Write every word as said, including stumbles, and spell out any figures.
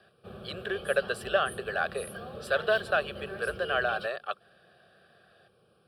இன்று கடந்த சில ஆண்டுகளாக சர்தார் சாஹிப்பின் பிறந்த நாளான